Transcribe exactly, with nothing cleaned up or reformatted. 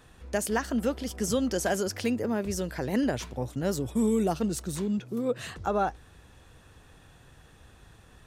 dass Lachen wirklich gesund ist. Also es klingt immer wie so ein Kalenderspruch, ne? So, Lachen ist gesund, aber